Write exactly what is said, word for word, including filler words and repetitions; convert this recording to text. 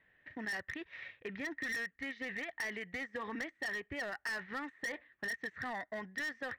On a appris eh bien, que le T G V allait désormais s'arrêter à Vincennes. Voilà, ce sera en, en deux heures